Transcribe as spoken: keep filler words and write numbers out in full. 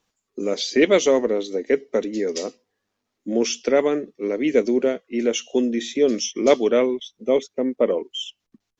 Les seves obres d'aquest període mostraven la vida dura i les condicions laborals dels camperols.